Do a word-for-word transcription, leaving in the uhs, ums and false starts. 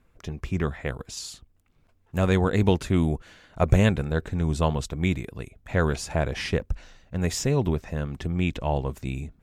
Captain Peter Harris. Now they were able to abandon their canoes almost immediately. Harris had a ship, and they sailed with him to meet all of the